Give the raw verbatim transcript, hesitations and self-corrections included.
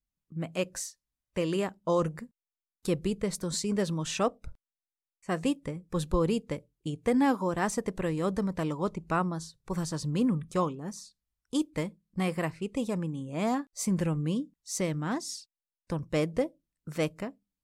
με x τελεία org και μπείτε στον σύνδεσμο shop, θα δείτε πως μπορείτε είτε να αγοράσετε προϊόντα με τα λογότυπά μας που θα σας μείνουν κιόλας, είτε να εγγραφείτε για μηνιαία συνδρομή σε εμάς των πέντε, δέκα